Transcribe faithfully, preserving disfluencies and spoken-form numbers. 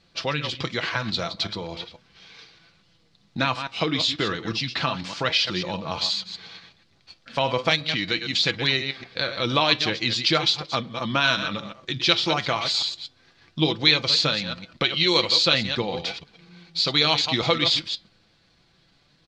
Try to just put your hands out to God. Now, Holy Spirit, would you come freshly on us? Father, thank you that you've said we, uh, Elijah is just a, a man, just like us. Lord, we are the same, but you are the same God. So we ask you, Holy Spirit,